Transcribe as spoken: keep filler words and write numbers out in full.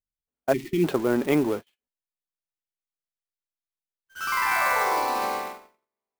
I came to learn English.